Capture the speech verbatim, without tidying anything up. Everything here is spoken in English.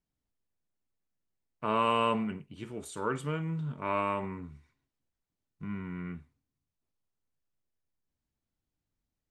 Um, an evil swordsman? Um, hmm.